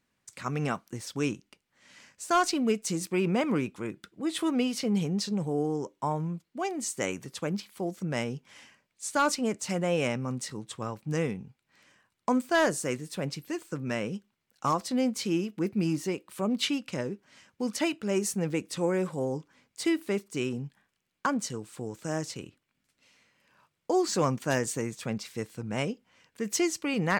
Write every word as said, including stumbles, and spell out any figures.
coming up this week, starting with Tisbury Memory Group, which will meet in Hinton Hall on Wednesday, the twenty-fourth of May, starting at ten a.m. until twelve noon. On Thursday, the twenty-fifth of May, afternoon tea with music from Chico will take place in the Victoria Hall, two fifteen until four thirty. Also on Thursday, the twenty-fifth of May, the Tisbury Nat